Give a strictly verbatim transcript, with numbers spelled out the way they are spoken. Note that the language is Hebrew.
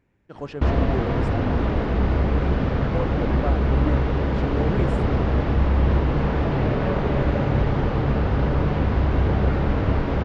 שחושב שהוא לא מסתכל. כל פוגבה אומר שלוריס